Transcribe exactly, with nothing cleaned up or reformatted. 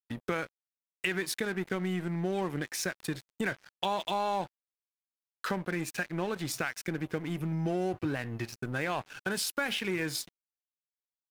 but if it's going to become even more of an accepted, you know, our, our company's technology stack's going to become even more blended than they are. And especially as